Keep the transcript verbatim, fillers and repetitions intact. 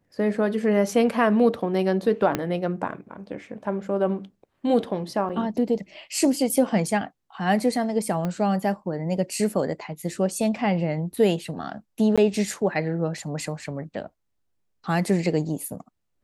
所以说就是先看木桶那根最短的那根板吧，就是他们说的木桶效应啊。对对对，是不是就很像，好像就像那个小红书上在火的那个知否的台词说，先看人最什么低微之处，还是说什么什么什么的，好像就是这个意思嘛。